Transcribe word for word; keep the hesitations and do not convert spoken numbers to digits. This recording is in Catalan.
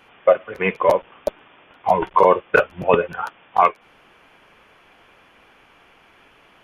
Per primer cop, el cor de Mòdena, el